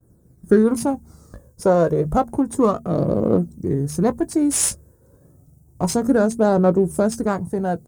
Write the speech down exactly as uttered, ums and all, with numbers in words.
følelser. Så er det popkultur og øh, celebrities. Og så kan det også være, når du første gang finder et